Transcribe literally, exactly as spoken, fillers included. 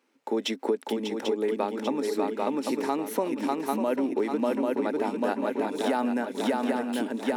ꯀꯣꯖꯤꯀꯣꯗꯀꯤ ꯅꯤꯡꯊꯧ ꯂꯩꯕꯥꯛ ꯑꯃꯁꯨꯡ ꯍꯤꯊꯥꯡꯐꯝ ꯃꯔꯨ ꯑꯣꯏꯕ ꯃꯇꯥꯡꯗ ꯌꯥꯝꯅ ꯌꯥꯝꯅ